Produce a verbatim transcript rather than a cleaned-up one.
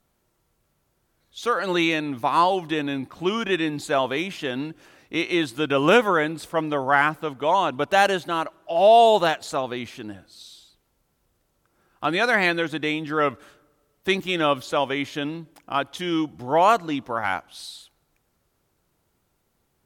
Certainly involved and included in salvation is the deliverance from the wrath of God, but that is not all that salvation is. On the other hand, there's a danger of thinking of salvation uh, too broadly, perhaps.